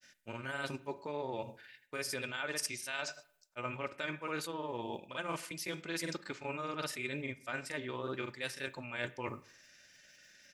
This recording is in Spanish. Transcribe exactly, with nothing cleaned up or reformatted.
unas un poco cuestionables quizás. A lo mejor también por eso, bueno, Finn siempre siento que fue uno de los a seguir en mi infancia. Yo, yo quería ser como él por,